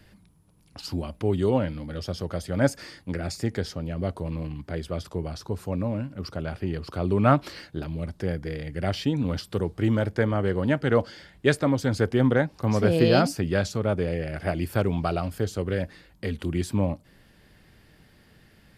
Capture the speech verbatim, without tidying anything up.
su apoyo en numerosas ocasiones. Grassi, que soñaba con un País Vasco vascófono, ¿eh? Euskal Herri Euskalduna, la muerte de Grassi, nuestro primer tema, Begoña, pero ya estamos en septiembre, como sí. decías, y ya es hora de realizar un balance sobre el turismo